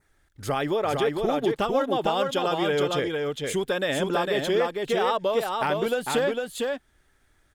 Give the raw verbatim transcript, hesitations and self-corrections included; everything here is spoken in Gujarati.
ડ્રાઈવર આજે ખૂબ ઉતાવળમાં વાહન ચલાવી રહ્યો છે. શું તેને એમ લાગે છે કે આ બસ એમ્બ્યુલન્સ છે?